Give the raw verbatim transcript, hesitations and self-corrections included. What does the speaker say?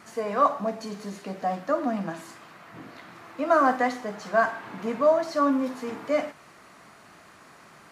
性を用い続けたいと思います。今私たちはディボーションについて